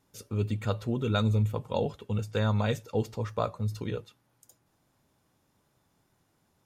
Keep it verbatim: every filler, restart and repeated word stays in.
wird die Kathode langsam verbraucht und ist daher meist austauschbar konstruiert.